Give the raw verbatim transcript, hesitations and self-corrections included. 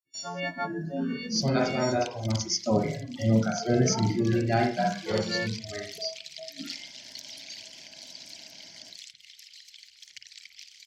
Son las bandas con más historia, en ocasiones incluyen gaitas y otros instrumentos.